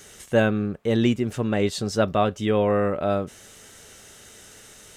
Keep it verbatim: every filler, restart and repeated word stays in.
them elite informations about your uh,